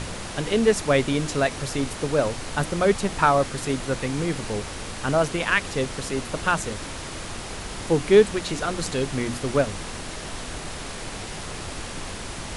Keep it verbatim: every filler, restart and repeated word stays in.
And in this way the intellect precedes the will, as the motive power precedes the thing movable, and as the active precedes the passive. For good which is understood moves the will.